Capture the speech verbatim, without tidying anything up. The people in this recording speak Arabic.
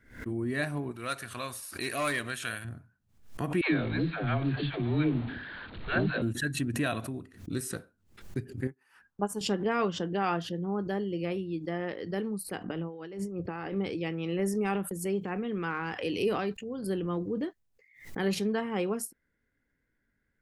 وياهو دلوقتي خلاص اي اي يا باشا. بابي لسه عامل سيشن مود، نزل شات جي بي تي على طول لسه. بس شجعه وشجعه عشان هو ده اللي جاي، ده ده المستقبل. هو لازم يتعامل، يعني لازم يعرف ازاي يتعامل مع ال إيه آي tools اللي موجودة، علشان ده هيوسع